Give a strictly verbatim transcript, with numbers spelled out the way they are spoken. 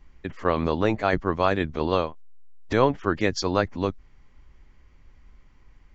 it from the link I provided below. Don't forget select look